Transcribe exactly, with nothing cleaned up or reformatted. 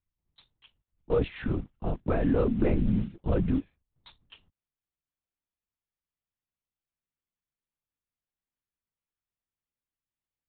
oṣù ọ̀pẹ ló gbẹ̀yìn ọdún.